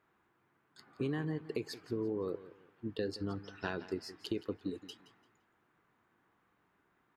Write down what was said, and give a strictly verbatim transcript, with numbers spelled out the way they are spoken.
Internet Explorer does not have this capability.